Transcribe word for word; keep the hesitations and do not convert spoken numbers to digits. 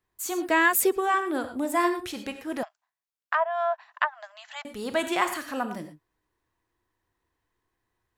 सिम गासैबो आंनो मोजां फिडबेक होदों आरो आं नोंनिफ्राय बेबायदि आसा खालामदों।